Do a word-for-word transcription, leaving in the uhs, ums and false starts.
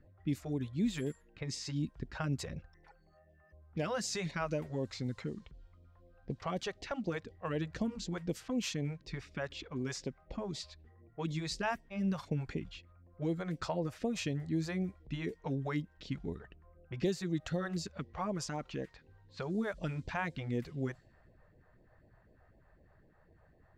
before the user can see the content. Now let's see how that works in the code. The project template already comes with the function to fetch a list of posts. We'll use that in the homepage. We're going to call the function using the await keyword because it returns a promise object, so we're unpacking it with